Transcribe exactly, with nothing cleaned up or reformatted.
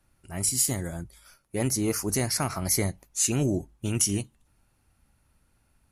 南溪县人，原籍福建上杭县，行武，民籍。